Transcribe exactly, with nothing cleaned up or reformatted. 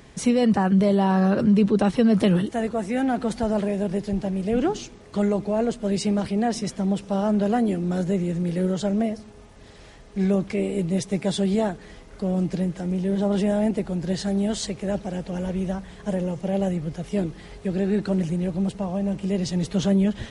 Presidenta de la Diputación de Teruel. Esta adecuación ha costado alrededor de treinta mil euros, con lo cual os podéis imaginar, si estamos pagando al año más de diez mil euros al mes, lo que en este caso ya con treinta mil euros aproximadamente, con tres años, se queda para toda la vida arreglado para la Diputación. Yo creo que con el dinero que hemos pagado en alquileres en estos años